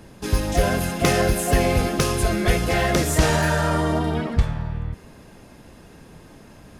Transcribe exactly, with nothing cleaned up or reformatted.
Just can't seem to make any sense.